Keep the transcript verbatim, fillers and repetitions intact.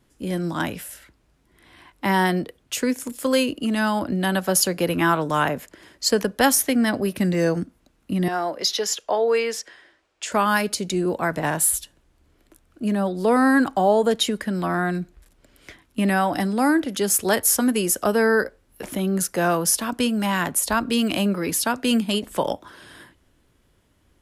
in life. And truthfully, you know, none of us are getting out alive. So the best thing that we can do, you know, is just always try to do our best. You know, learn all that you can learn, you know, and learn to just let some of these other things go. Stop being mad. Stop being angry. Stop being hateful.